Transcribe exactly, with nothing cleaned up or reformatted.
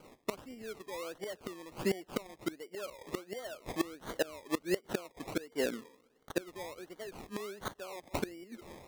a few years ago I was working on a small party that worked, that worked with, uh, with looked after Trigon. It was a, it was a very small staff team,